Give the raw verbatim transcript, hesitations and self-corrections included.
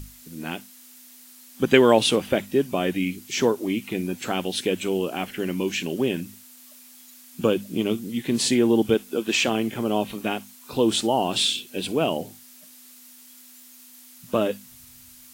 than that. But they were also affected by the short week and the travel schedule after an emotional win. But, you know, you can see a little bit of the shine coming off of that close loss as well. But